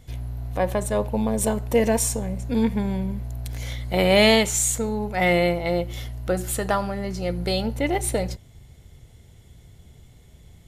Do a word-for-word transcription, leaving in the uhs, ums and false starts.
Vai fazer algumas alterações. Uhum. É, su... é, é. Depois você dá uma olhadinha, é bem interessante.